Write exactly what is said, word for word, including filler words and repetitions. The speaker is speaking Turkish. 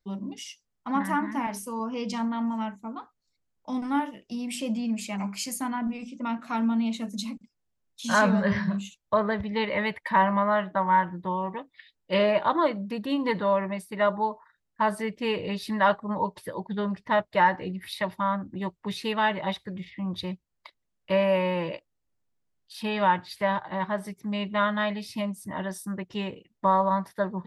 olurmuş. Ama Hı tam hı. tersi o heyecanlanmalar falan. Onlar iyi bir şey değilmiş yani. O kişi sana büyük ihtimal karmanı yaşatacak kişi Anla- olurmuş. Olabilir. Evet, karmalar da vardı, doğru. Ee, ama dediğin de doğru. Mesela bu Hazreti e, şimdi aklıma o, okuduğum kitap geldi. Elif Şafak'ın, yok bu şey var ya, Aşkı Düşünce. Ee, Şey var işte, e, Hazreti Mevlana ile Şems'in arasındaki bağlantıda ruh